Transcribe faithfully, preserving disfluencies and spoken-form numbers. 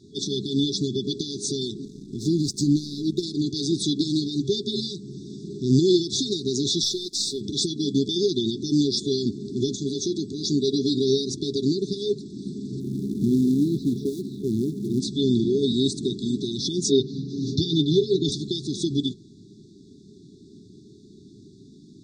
Начал, конечно, попытаться вывести на ударную позицию Донован Попеля. Ну и вообще надо защищать прошлогоднюю победу. Напомню, что в общем зачете в прошлом году выиграл Ларс Петер Норхаук. И сейчас, ну, в принципе, у него есть какие-то шансы. В плане генеральной классификации все будет